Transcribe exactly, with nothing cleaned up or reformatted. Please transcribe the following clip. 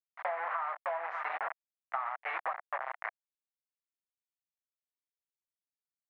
放下鋼線，拿起運動。